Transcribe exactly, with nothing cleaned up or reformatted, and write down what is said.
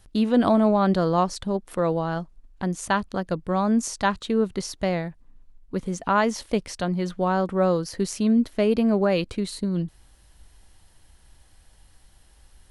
Even Onawandah lost hope for a while, and sat like a bronze statue of despair, with his eyes fixed on his wild rose, who seemed fading away too soon.